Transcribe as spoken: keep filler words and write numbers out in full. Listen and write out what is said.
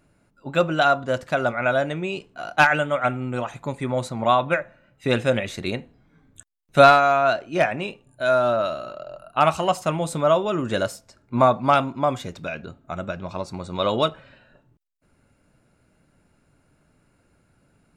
وقبل لا ابدا اتكلم عن الانمي اعلنوا عن انه راح يكون في موسم رابع في ألفين وعشرين. فيعني آه انا خلصت الموسم الاول وجلست ما ما ما مشيت بعده. انا بعد ما خلصت الموسم الاول